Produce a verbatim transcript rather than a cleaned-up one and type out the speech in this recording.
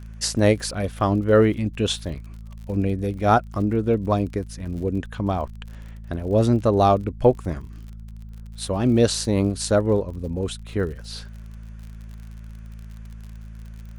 Snakes I found very interesting, only they got under their blankets and wouldn't come out, and I wasn't allowed to poke them. So I missed seeing several of the most curious.